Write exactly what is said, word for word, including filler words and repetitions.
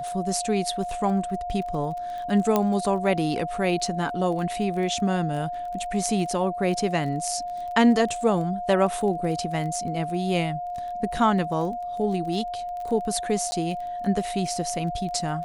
for the streets were thronged with people, and Rome was already a prey to that low and feverish murmur which precedes all great events. And at Rome there are four great events in every year: the Carnival, Holy Week, Corpus Christi, and the Feast of Saint Peter.